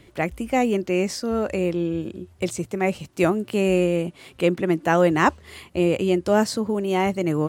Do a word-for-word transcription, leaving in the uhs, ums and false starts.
práctica, y entre eso el, el sistema de gestión que, que ha implementado en App eh, y en todas sus unidades de negocio.